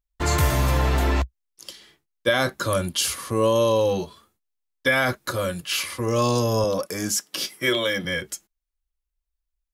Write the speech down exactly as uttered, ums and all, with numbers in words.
That control, that control is killing it.